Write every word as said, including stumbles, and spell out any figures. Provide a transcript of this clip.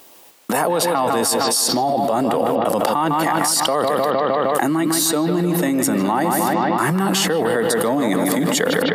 That was how this small bundle of a podcast started. And like so many things in life, I'm not sure where it's going in the future.